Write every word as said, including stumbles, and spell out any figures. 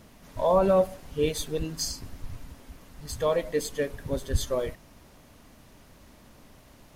All of Haysville's historic district was destroyed.